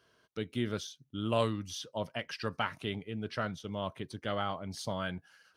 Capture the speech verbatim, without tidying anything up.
but give us loads of extra backing in the transfer market to go out and sign